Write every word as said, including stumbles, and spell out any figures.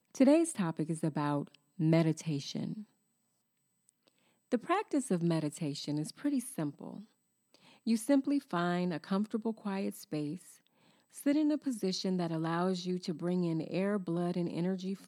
Today's topic is about meditation. The practice of meditation is pretty simple. You simply find a comfortable, quiet space, sit in a position that allows you to bring in air, blood, and energy